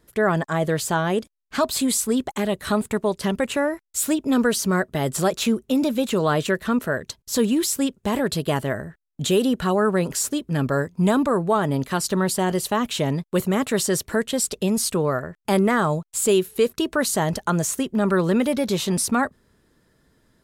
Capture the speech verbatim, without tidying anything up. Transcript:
on either side helps you sleep at a comfortable temperature. Sleep Number Smart Beds let you individualize your comfort so you sleep better together. J D Power ranks Sleep Number number one in customer satisfaction with mattresses purchased in-store. And now, save fifty percent on the Sleep Number Limited Edition Smart